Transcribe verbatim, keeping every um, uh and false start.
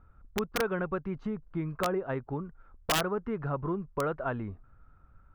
पुत्र गणपतीची किंकाळी ऐकून पार्वती घाबरून पळत आली.